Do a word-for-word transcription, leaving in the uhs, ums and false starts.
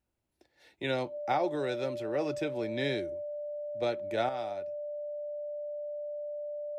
You know, algorithms are relatively new, but God